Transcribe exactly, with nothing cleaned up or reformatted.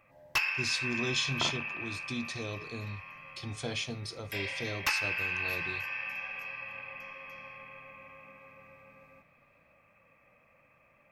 This relationship was detailed in Confessions of a Failed Southern Lady.